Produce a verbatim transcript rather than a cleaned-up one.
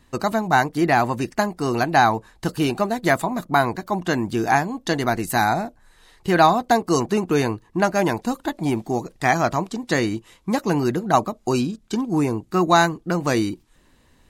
Có văn bản chỉ đạo vào việc tăng cường lãnh đạo, thực hiện công tác giải phóng mặt bằng các công trình dự án trên địa bàn thị xã. Theo đó, tăng cường tuyên truyền, nâng cao nhận thức trách nhiệm của cả hệ thống chính trị, nhất là người đứng đầu cấp ủy, chính quyền, cơ quan, đơn vị.